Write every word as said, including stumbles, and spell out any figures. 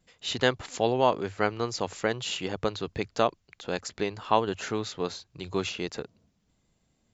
She then followed up with remnants of French she happened to picked up to explain how the truce was negotiated